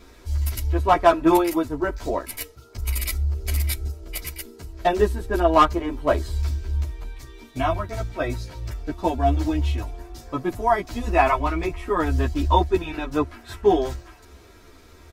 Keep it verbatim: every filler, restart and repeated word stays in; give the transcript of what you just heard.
just like I'm doing with the ripcord. And this is going to lock it in place. Now we're going to place the Cobra on the windshield. But before I do that, I want to make sure that the opening of the spool